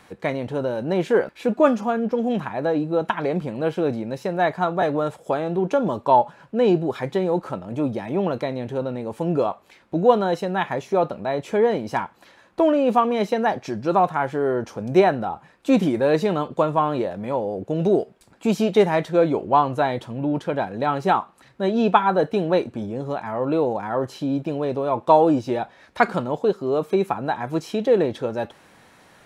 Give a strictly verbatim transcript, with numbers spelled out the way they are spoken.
概念车的内饰是贯穿中控台的一个大连屏的设计，那现在看外观还原度这么高，内部还真有可能就沿用了概念车的那个风格。不过呢，现在还需要等待确认一下。动力方面，现在只知道它是纯电的，具体的性能官方也没有公布。据悉，这台车有望在成都车展亮相。那 E 八 的定位比银河 L 六、L 七 定位都要高一些，它可能会和非凡的 F 七 这类车在